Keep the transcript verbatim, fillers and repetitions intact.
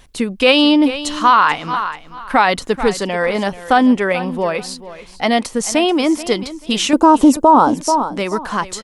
To gain, to gain time, time, cried the cried prisoner the in a thundering, thundering voice, voice, and at the same, instant, instant he shook off his bonds. bonds. They were cut.